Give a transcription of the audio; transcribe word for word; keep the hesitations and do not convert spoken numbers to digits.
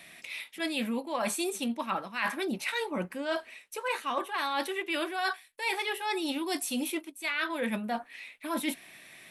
说你如果心情不好的话，他说你唱一会儿歌就会好转哦。就是比如说，对，他就说你如果情绪不佳或者什么的，然后我就。